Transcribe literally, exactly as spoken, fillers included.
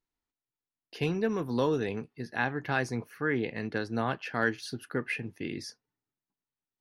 Kingdom of Loathing is advertising-free and does not charge subscription fees.